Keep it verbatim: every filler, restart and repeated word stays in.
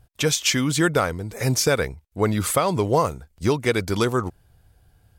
Just choose your diamond and setting. When you've found the one, you'll get it delivered